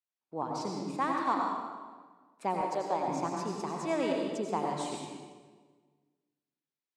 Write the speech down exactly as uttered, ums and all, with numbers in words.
我是米萨头，在我这本详细杂记里记载了许